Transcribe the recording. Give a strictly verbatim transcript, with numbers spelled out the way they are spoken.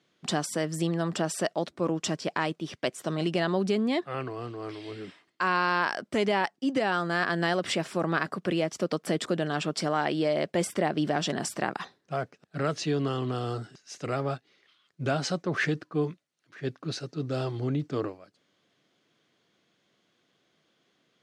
čase, v zimnom čase odporúčate aj tých päťsto miligramov denne. Áno, áno, áno, môžem. A teda ideálna a najlepšia forma, ako prijať toto C-čko do nášho tela, je pestrá, vyvážená strava. Tak, racionálna strava. Dá sa to všetko, všetko sa to dá monitorovať.